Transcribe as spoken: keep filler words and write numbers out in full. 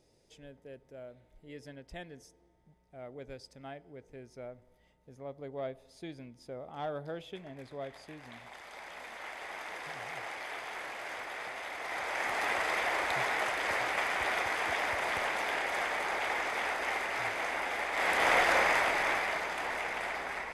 Fortunate that uh, he is in attendance uh, with us tonight with his uh, his lovely wife Susan. So Ira Hershen and his wife Susan.